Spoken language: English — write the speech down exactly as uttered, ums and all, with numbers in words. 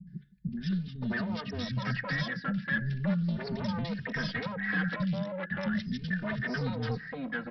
We all love those parts where it gets upset, but we love it because they don't happen all the time. Like the normal little seed doesn't